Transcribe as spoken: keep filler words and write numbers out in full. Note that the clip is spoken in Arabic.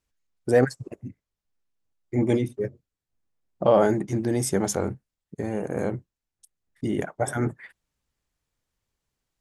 زي مثلا اندونيسيا. اه إند- اندونيسيا مثلا. آه، في مثلا